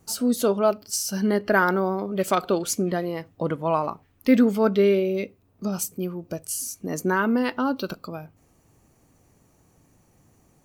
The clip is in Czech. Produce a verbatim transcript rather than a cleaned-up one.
svůj souhlas hned ráno de facto u snídaně odvolala. Ty důvody vlastně vůbec neznáme, ale to takové